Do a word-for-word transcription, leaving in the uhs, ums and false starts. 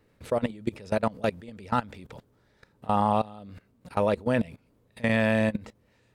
in front of you because I don't like being behind people. Um, I like winning. And